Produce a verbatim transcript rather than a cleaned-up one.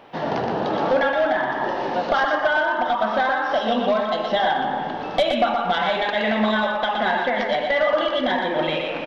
Una-una, paano ka makapasa sa iyong board exam? Eh, bahay na kayo ng mga top notchers eh, pero ulitin natin ulit.